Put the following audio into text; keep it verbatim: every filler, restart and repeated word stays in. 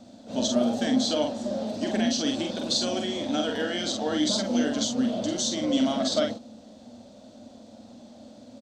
or other things. So you can actually heat the facility in other areas, or you simply are just reducing the amount of cycle.